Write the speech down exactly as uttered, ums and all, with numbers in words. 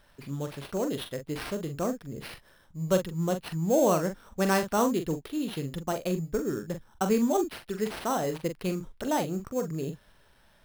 much astonished at this sudden darkness, but much more when I found it occasioned by a bird of a monstrous size that came flying toward me.